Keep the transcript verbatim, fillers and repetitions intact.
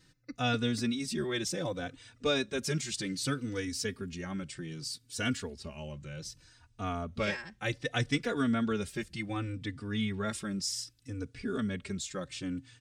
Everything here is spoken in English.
Uh, there's an easier way to say all that, but that's interesting. Certainly, sacred geometry is central to all of this. Uh, but yeah. I th- I think I remember the fifty-one degree reference in the pyramid construction